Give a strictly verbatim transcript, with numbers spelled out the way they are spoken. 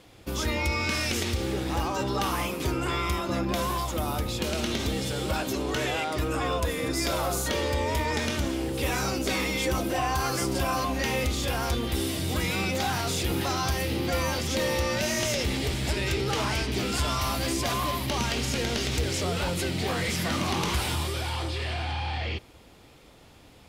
Break